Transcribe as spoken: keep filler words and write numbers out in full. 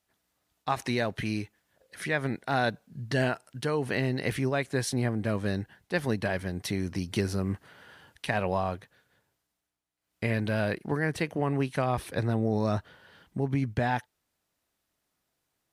off the L P. If you haven't uh, d- dove in, if you like this and you haven't dove in, definitely dive into the Gizm catalog. And uh, we're going to take one week off, and then we'll uh, we'll be back